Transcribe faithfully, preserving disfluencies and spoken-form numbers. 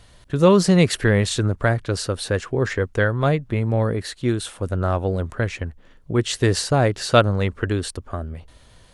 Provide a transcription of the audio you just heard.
To those inexperienced in the practice of such worship, there might be more excuse for the novel impression which this sight suddenly produced upon me.